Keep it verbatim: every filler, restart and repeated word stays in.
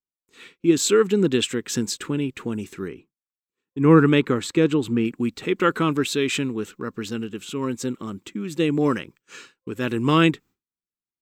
He has served in the district since twenty twenty-three. In order to make our schedules meet, we taped our conversation with Representative Sorensen on Tuesday morning. With that in mind,